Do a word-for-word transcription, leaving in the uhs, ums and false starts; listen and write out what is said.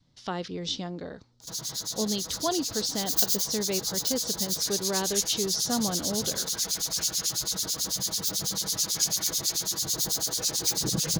five years younger. Only twenty percent of the survey participants would rather choose someone older.